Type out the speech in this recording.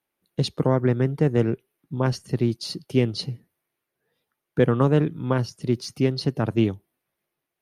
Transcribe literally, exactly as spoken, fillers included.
Es probablemente del Maastrichtiense, pero no del Maastrichtiense tardío.